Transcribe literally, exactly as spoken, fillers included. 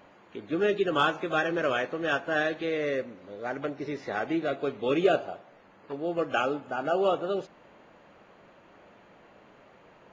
कि जुमे की नमाज के बारे में रवायतों में आता है कि गालिबन किसी सहाबी का कोई बोरिया था, तो वो वो डाल डाला हुआ होता था।